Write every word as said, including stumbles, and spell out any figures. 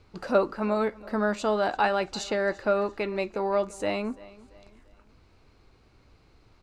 Coke com- commercial that I like to share a Coke and make the world sing.